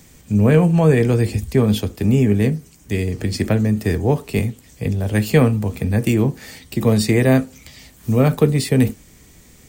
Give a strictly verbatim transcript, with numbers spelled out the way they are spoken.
nuevos modelos de gestión sostenible, de, principalmente de bosque en la región, bosques nativos, que considera nuevas condiciones